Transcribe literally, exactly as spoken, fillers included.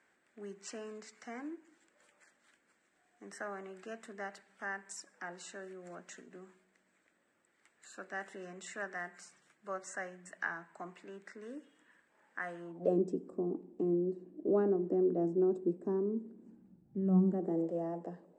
we chained ten, and so when we get to that part, I'll show you what to do, so that we ensure that both sides are completely identical and one of them does not become longer than the other.